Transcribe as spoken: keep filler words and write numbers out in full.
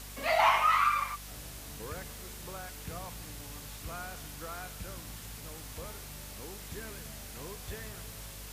Breakfast, black coffee, one slice of dry toast. No butter, no jelly, no jam.